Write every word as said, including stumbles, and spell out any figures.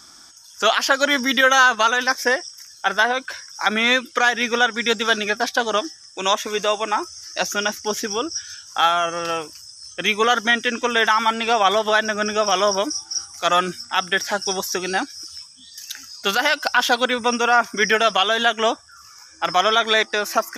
তো আশা করি ভিডিওটা ভালোই লাগছে। আর যাই হোক আমি প্রায় রেগুলার ভিডিও দিবার নিকে চেষ্টা করম, কোনো অসুবিধা হবো না, অ্যাজ সুন অ্যাজ পসিবল। আর রেগুলার মেনটেন করলে এটা আমার নিকেও ভালো হবো, অন্য নিকেও ভালো হবো, কারণ আপডেট থাকবো বস্তু কিনা। তো যাই হোক আশা করি বন্ধুরা ভিডিওটা ভালোই লাগলো, আর ভালো লাগলে একটা সাবস্ক্রাইব